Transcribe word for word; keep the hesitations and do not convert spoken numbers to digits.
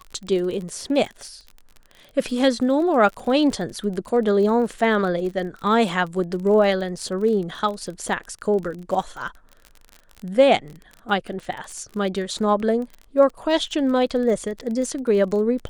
to do in Smith's. If he has no more acquaintance with the Coeur de Lion family than I have with the royal and serene house of Saxe-Coburg-Gotha, then, I confess, my dear Snobling, your question might elicit a disagreeable reply.